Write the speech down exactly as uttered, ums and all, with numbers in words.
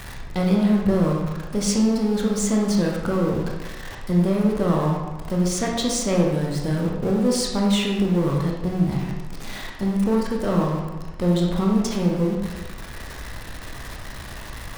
and in her bill there seemed a little centre of gold, and therewithal there was such a savour as though all the spicery of the world had been there. And forthwithal there was upon the table